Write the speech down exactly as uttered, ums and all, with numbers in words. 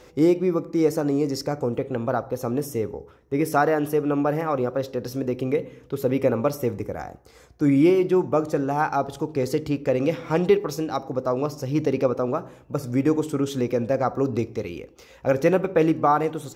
एक भी व्यक्ति ऐसा नहीं है जिसका कॉन्टैक्ट नंबर आपके सामने सेव हो। देखिए सारे अनसेव नंबर हैं और यहाँ पर स्टेटस में देखेंगे तो सभी का नंबर सेव दिख रहा है। तो ये जो बग चल रहा है आप इसको कैसे ठीक करेंगे हंड्रेड परसेंट आपको बताऊंगा, सही तरीका बताऊंगा। बस वीडियो को शुरू से लेकर अंत तक आप लोग देखते रहिए। अगर चैनल पर पहली बार है तो